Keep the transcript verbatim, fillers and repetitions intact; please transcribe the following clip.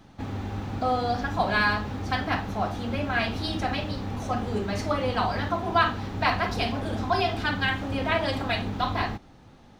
เออถ้าขอเวลาฉันแบบขอทีมได้ไหมพี่จะไม่มีคนอื่นมาช่วยเลยหรอแล้วก็พูดว่าแบบนักเขียนคนอื่นเขาก็ยังทำงานคนเดียวได้เลยทำไมถึงต้องแบบ